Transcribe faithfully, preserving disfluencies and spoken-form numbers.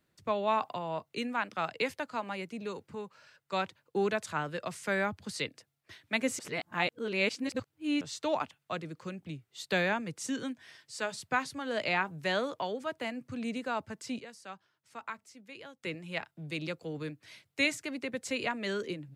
borgere og indvandrere og efterkommere, ja, de lå på godt otteogtredive og fyrre procent. Man kan sige, at læsning er stort, og det vil kun blive større med tiden. Så spørgsmålet er, hvad og hvordan politikere og partier så får aktiveret den her vælgergruppe. Det skal vi debattere med en